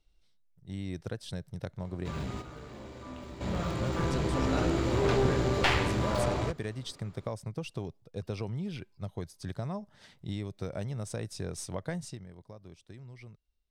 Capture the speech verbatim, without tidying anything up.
и тратишь на это не так много времени. Я периодически натыкался на то, что вот этажом ниже находится телеканал, и вот они на сайте с вакансиями выкладывают, что им нужен